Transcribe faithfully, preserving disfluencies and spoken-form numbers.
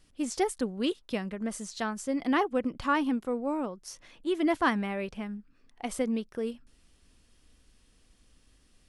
He's just a week younger, Missus Johnson, and I wouldn't tie him for worlds, even if I married him, I said meekly.